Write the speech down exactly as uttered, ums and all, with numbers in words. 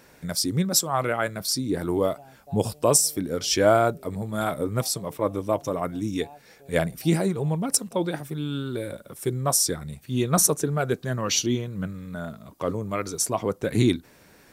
النفسية. مين مسؤول عن الرعاية النفسية؟ هل هو مختص في الإرشاد أم هم نفسهم أفراد الضابطة العدلية؟ يعني في هاي الأمور ما تم توضيحها في في النص. يعني في نصة المادة اثنين وعشرين من قانون مراكز الإصلاح والتأهيل